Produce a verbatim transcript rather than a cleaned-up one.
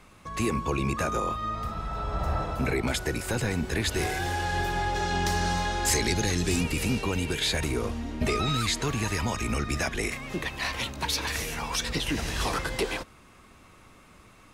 Tiempo limitado. Remasterizada en tres D. Celebra el veinticinco aniversario de una historia de amor inolvidable. Ganar el pasaje, Rose, es lo mejor que me...